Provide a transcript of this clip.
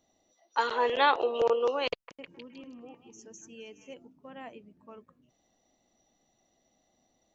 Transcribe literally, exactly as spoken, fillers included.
ahana umuntu wese uri mu isosiyete ukora ibikorwa